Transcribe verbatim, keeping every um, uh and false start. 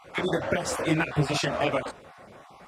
be the best in that position ever.